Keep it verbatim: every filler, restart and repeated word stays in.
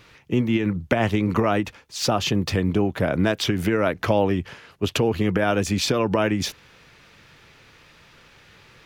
Indian batting great Sachin Tendulkar. And that's who Virat Kohli was talking about as he celebrated his